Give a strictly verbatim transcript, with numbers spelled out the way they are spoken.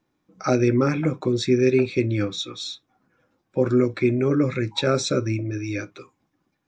Además los considera ingeniosos, por lo que no los rechaza de inmediato.